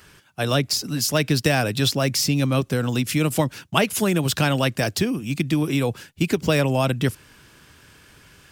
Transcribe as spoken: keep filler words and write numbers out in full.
I liked, it's like his dad. I just like seeing him out there in a Leaf uniform. Mike Foligno was kind of like that too. You could do, you know, he could play at a lot of different.